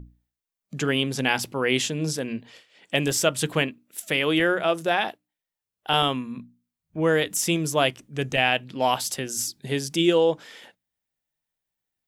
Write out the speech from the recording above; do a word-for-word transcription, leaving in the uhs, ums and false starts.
dreams and aspirations and and the subsequent failure of that, um, where it seems like the dad lost his his deal.